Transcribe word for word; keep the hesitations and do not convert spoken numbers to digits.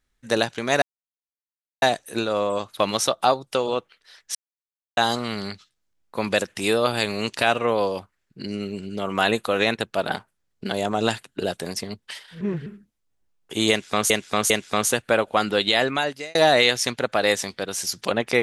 de las primeras, los famosos Autobots están convertidos en un carro mm, normal y corriente para no llamar la, la atención. Y entonces, entonces, entonces, pero cuando ya el mal llega, ellos siempre aparecen, pero se supone que